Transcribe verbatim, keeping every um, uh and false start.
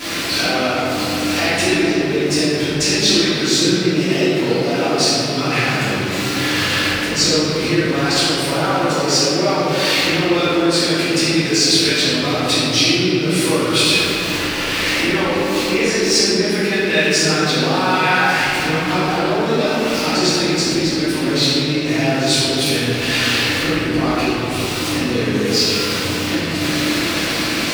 uh, activity that leads in potentially presuming in April that obviously will not happen. And so here in the last twenty-four hours, they said, well, you know what, we're just going to continue the suspension up to June the first. You know, is it significant that it's not July? You know, I, I don't really know. I just think it's a piece of information we need to have as sports fan. Put in your pocket, and there it is.